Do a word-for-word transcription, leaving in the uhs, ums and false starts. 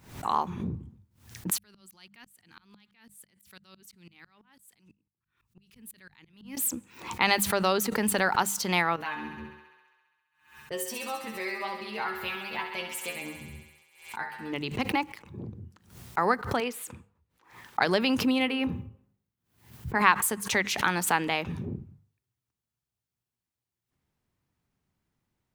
all. It's for those like us and unlike us. It's for those who narrow us and we consider enemies, and it's for those who consider us to narrow them. This table could very well be our family at Thanksgiving, our community picnic, our workplace, our living community. Perhaps it's church on a Sunday.